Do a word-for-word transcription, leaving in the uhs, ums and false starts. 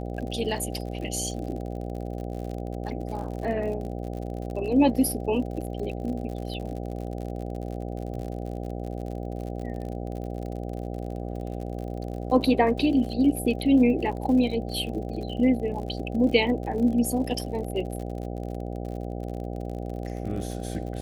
Ok, là c'est trop facile. Attends, euh... bon, donne-moi deux secondes parce qu'il y a plein de questions. Ok, dans quelle ville s'est tenue la première édition des Jeux olympiques modernes en mille huit cent quatre-vingt-seize? Je, c'est,